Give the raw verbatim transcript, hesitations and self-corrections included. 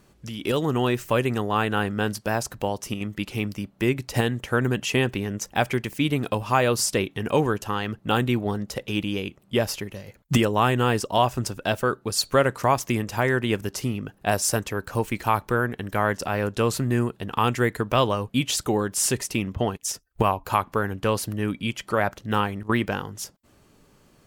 The Illinois Fighting Illini men's basketball team became the Big Ten tournament champions after defeating Ohio State in overtime ninety-one to eighty-eight yesterday. The Illini's offensive effort was spread across the entirety of the team, as center Kofi Cockburn and guards Ayo Dosunmu and Andre Curbelo each scored sixteen points, while Cockburn and Dosunmu each grabbed nine rebounds.